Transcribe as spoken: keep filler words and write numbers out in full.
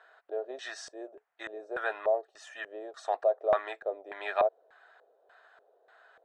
Le régicide et les événements qui suivirent sont acclamés comme des miracles.